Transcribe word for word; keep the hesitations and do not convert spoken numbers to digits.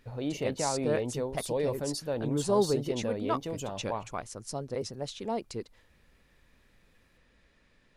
和医学教育研究所有分支的临床实践的研究转化。